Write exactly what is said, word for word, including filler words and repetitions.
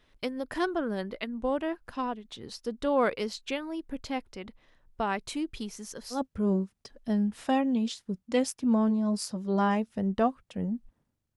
In the Cumberland and Border cottages, the door is generally protected by two pieces of approved and furnished with testimonials of life and doctrine,